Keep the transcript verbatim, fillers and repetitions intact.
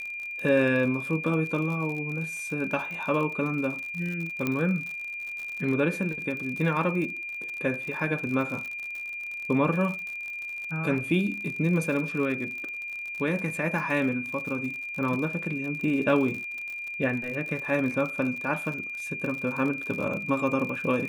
آه، المفروض بقى بيطلعوا ناس دحيحة بقى والكلام ده. امم. فالمهم المدرسة اللي كانت بتديني عربي كان في حاجة في دماغها. في مرة اه. كان في اتنين ما سلموش الواجب، وهي كانت ساعتها حامل الفترة دي. أنا والله فاكر الأيام دي قوي. يعني هي كانت حامل تمام، فأنت عارفة الست لما بتبقى حامل بتبقى دماغها ضربة شوية.